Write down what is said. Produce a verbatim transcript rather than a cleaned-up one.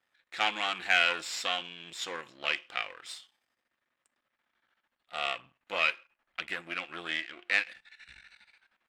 Kamran has some sort of light powers. Uh, but, again, we don't really... And